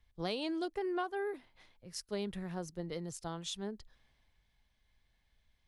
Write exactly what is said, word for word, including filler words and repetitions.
"Plain-looking, mother?" exclaimed her husband in astonishment.